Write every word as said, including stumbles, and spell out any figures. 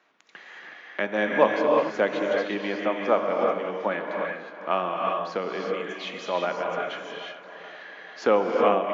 And then look, so this actually just gave me a thumbs up. That wasn't even planned. Um, so it means she saw that message. So. Um,